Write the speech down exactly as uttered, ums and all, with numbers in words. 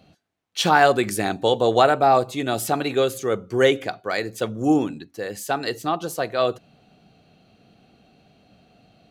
child example, but what about, you know, somebody goes through a breakup, right? It's a wound. It's, a, some, it's not just like, oh,